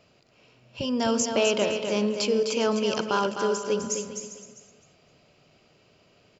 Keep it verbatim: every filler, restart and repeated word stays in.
He knows better than to tell me about those things.